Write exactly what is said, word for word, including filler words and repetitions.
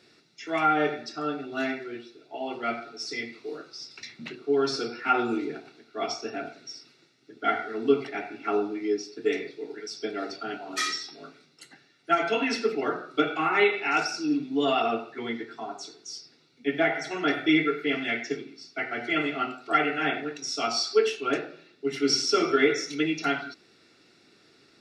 tribe and tongue and language that all erupt in the same chorus, the chorus of Hallelujah across the heavens. In fact, we're going to look at the Hallelujahs today, is what we're going to spend our time on this morning. Now, I've told you this before, but I absolutely love going to concerts. In fact, it's one of my favorite family activities. In fact, my family on Friday night went and saw Switchfoot, which was so great. Many times